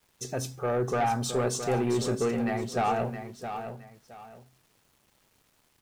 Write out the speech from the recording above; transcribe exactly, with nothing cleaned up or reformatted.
as programs were still usable in exile.